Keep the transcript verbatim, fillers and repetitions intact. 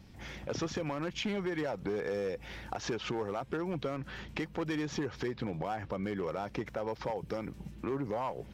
Essa semana tinha vereador, é, assessor lá perguntando o que, que poderia ser feito no bairro para melhorar, o que estava faltando. Lourival,